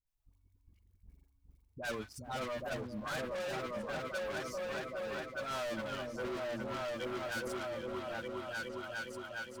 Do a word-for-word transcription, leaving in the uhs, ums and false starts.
That was, I don't know if that was my play, I don't know if that was my play, um,